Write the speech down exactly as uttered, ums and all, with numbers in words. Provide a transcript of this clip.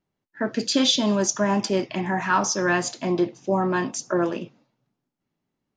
Her petition was granted and her house arrest ended four months early.